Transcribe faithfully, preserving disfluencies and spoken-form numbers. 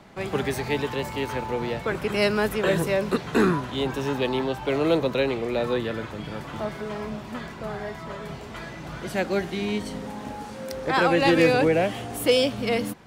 Porque su Hailey tres quiere ser rubia. Porque tiene más diversión. Y entonces venimos, pero no lo encontré en ningún lado y ya lo encontré aquí. Esa gordis. ¿Otra ah, vez eres güera? Sí, es.